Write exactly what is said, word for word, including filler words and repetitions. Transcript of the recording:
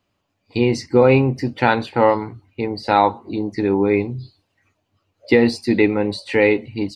He's going to transform himself into the wind, just to demonstrate his